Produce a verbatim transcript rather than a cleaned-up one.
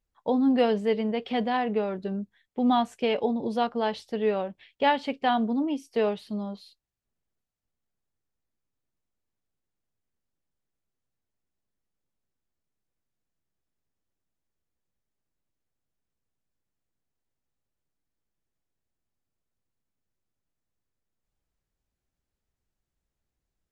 Onun gözlerinde keder gördüm. Bu maske onu uzaklaştırıyor. Gerçekten bunu mu istiyorsunuz?